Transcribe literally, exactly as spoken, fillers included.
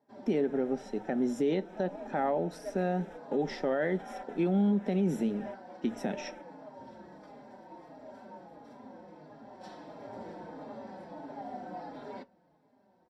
inteiro pra você. Camiseta, calça ou shorts e um tênisinho. O que, que você acha?